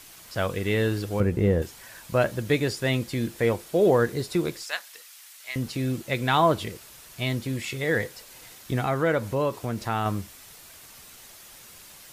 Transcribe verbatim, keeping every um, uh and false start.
So it is what it is. But the biggest thing to fail forward is to accept it and to acknowledge it and to share it. You know, I read a book one time